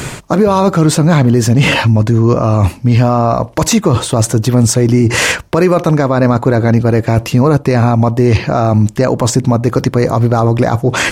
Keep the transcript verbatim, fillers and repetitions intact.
अभिभावकहरूसँग हामीले चाहिँ मधुमेह पछिको स्वास्थ्य जीवनशैली परिवर्तनका बारेमा कुराकानी गरेका थियौँ र त्यहाँ मध्ये त्यहाँ उपस्थित मध्ये कतिपय अभिभावकले आफू